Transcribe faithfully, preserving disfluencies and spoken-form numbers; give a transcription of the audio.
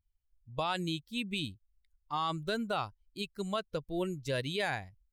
वानिकी बी आमदन दा इक म्हत्तवपूर्ण जरिया ऐ।